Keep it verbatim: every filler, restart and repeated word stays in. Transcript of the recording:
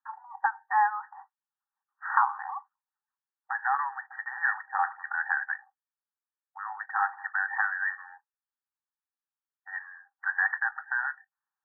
talking about housing? But not only today are we talking about housing. We will be talking about housing in the next episode,